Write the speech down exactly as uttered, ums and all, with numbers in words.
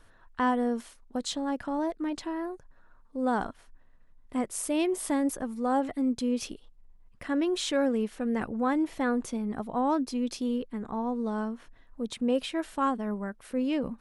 out of, what shall I call it, my child? Love. That same sense of love and duty, coming surely from that one fountain of all duty and all love, which makes your Father work for you.